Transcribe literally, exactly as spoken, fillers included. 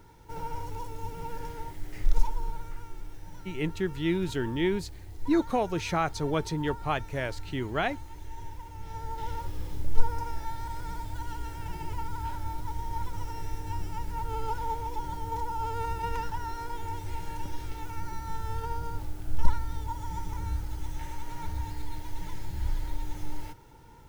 Interviews or news, you call the shots on what's in your podcast queue, right?